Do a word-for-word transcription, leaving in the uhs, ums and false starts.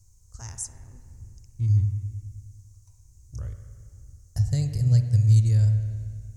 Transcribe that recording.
classroom. Mm-hmm. Right. I think in like the media,